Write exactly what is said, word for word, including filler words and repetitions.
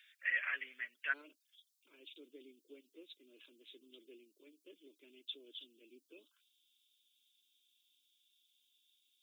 eh, alimentar a estos delincuentes, que no dejan de ser unos delincuentes, lo que han hecho es un delito.